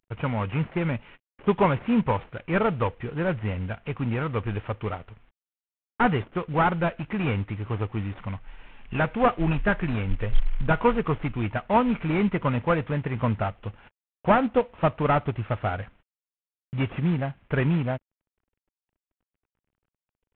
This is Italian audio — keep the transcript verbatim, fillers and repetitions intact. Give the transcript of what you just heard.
facciamo oggi insieme su come si imposta il raddoppio dell'azienda e quindi il raddoppio del fatturato. Adesso guarda i clienti che cosa acquisiscono. La tua unità cliente, da cosa è costituita? Ogni cliente con il quale tu entri in contatto, quanto fatturato ti fa fare? diecimila? tremila?